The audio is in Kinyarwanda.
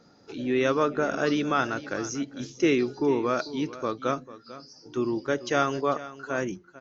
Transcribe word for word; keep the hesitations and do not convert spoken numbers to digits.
iyo yabaga ari imanakazi iteye ubwoba yitwaga duruga cyangwa kali.